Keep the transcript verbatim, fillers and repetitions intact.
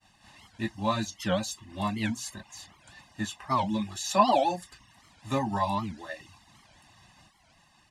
It was just one instance. His problem was solved the wrong way.